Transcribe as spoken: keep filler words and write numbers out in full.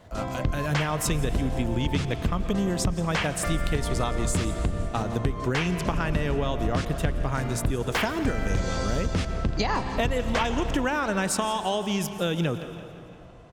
uh, announcing that he would be leaving the company or something like that. Steve Case was obviously uh, the big brains behind A O L, the architect behind this deal, the founder of A O L, right? Yeah. And if I looked around and I saw all these, uh, you know,